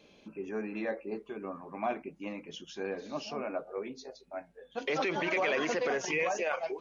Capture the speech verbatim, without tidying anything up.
que yo diría que esto es lo normal que tiene que suceder, no solo en la provincia, sino en el... Esto implica que la vicepresidencia...